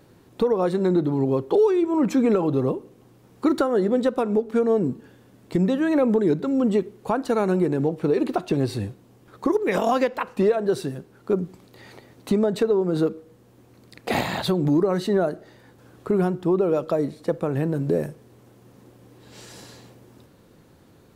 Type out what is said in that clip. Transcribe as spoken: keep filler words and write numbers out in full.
돌아가셨는데도 불구하고 또 이분을 죽이려고 들어? 그렇다면 이번 재판 목표는 김대중이라는 분이 어떤 분인지 관찰하는 게 내 목표다. 이렇게 딱 정했어요. 그리고 묘하게 딱 뒤에 앉았어요. 그 뒤만 쳐다보면서 계속 뭘 하시냐. 그리고 한 두 달 가까이 재판을 했는데